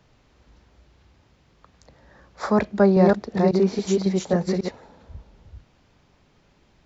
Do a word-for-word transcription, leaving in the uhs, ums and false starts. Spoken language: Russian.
форт боярд две тысячи девятнадцать